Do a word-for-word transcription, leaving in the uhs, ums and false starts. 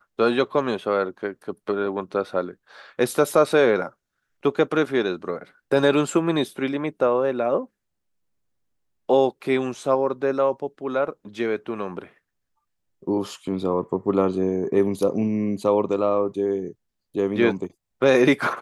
Entonces yo comienzo a ver qué, qué pregunta sale. Esta está severa. ¿Tú qué prefieres, brother? ¿Tener un suministro ilimitado de helado o que un sabor de helado popular lleve tu nombre? Uf, que un sabor popular, lleve- eh, un, sa- un sabor de helado lleve, lleve mi Yo, nombre. Federico.